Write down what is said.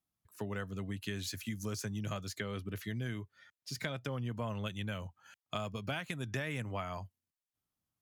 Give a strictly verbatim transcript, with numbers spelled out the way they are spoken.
for whatever the week is. If you've listened, you know how this goes. But if you're new, just kind of throwing you a bone and letting you know. Uh, but back in the day in WoW,